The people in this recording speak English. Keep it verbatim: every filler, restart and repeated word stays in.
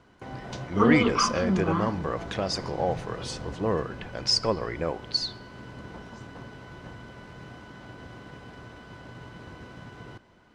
Meridas edited a number of classical authors with learned and scholarly notes.